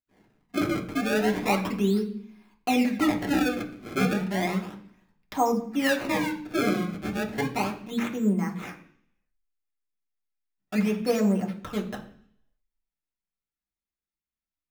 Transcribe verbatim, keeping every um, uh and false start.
They were said to be individuals with a voice told beautiful who was the best in seeing us, or the family of Pluto.